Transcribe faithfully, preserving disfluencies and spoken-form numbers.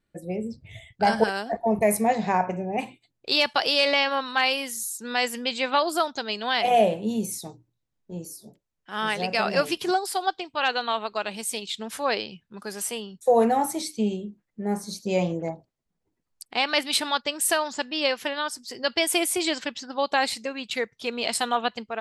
às vezes, da coisa que Aham. acontece mais rápido, né? E, é pa- e ele é mais, mais medievalzão também, não é? É, isso, isso, Ah, legal. Eu vi que exatamente. lançou uma temporada nova agora recente, não foi? Uma coisa assim? Foi, não assisti, não assisti ainda. É, mas me chamou a atenção, sabia? Eu falei, nossa, eu preciso- eu pensei esses dias, eu falei, preciso voltar a assistir The Witcher, porque me- essa nova temporada